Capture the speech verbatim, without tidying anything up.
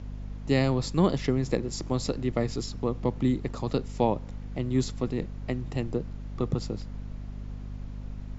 There was no assurance that the sponsored devices were properly accounted for and used for their intended purposes.